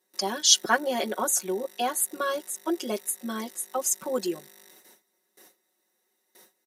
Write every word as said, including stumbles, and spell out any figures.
Da sprang er in Oslo erstmals und letztmals aufs Podium.